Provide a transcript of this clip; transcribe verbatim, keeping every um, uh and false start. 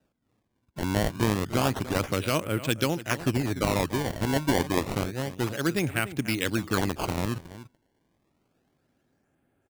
I'm not doing a job to guess I shot, which I don't actually think is a bad idea. I love the idea of saying, does everything have to be every grain of sand?